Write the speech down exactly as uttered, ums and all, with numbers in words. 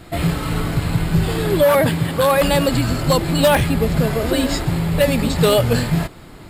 Lord, Lord, in the name of Jesus, Lord, please keep us covered. Please, let me be stuck.